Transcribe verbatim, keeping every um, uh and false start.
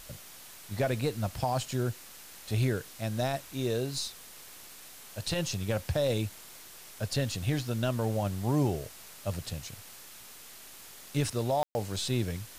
You got to get in the posture to hear, and that is attention. You got to pay attention. Here's the number one rule of attention. If the law of receiving